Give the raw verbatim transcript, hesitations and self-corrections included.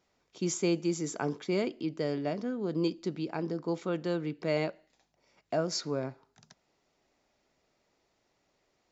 He said this is unclear if the latter will need to be undergo further repair elsewhere.